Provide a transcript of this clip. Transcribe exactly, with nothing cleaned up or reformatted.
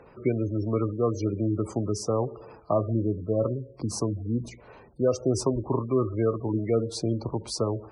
Apenas nos maravilhosos jardins da Fundação, à Avenida de Berna, que lhe são devidos, e à extensão do Corredor Verde, ligando-se à interrupção